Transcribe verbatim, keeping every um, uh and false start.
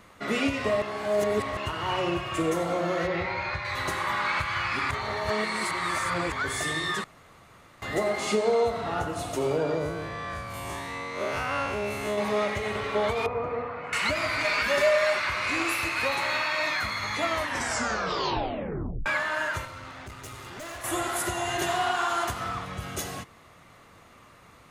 Because I adore you, seem to what your heart is for. I don't know what anymore. Love your head, used to cry, come to see. That's what's going on.